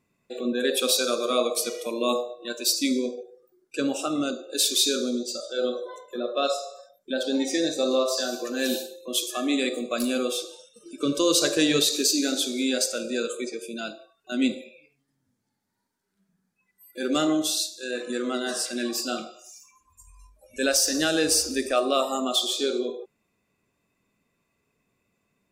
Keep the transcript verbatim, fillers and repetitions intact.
con derecho a ser adorado excepto Allah, y atestigo que Muhammad es su siervo y mensajero, que la paz y las bendiciones de Allah sean con él, con su familia y compañeros, y con todos aquellos que sigan su guía hasta el día del juicio final. Amén. Hermanos eh, y hermanas en el Islam, de las señales de que Allah ama a su siervo